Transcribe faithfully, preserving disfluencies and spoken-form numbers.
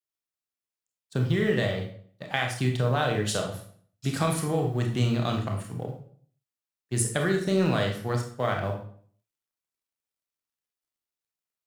So I'm here today to ask you to allow yourself to be comfortable with being uncomfortable. Because everything in life worthwhile